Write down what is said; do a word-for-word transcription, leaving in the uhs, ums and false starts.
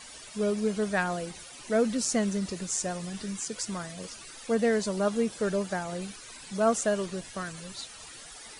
Road River Valley. Road descends into the settlement in six miles, where there is a lovely fertile valley, well settled with farmers.